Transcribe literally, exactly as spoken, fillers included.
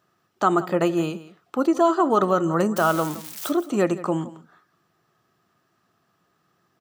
தமக்கிடையே புதிதாக ஒருவர் நுழைந்தாலும் துரத்தியடிக்கும்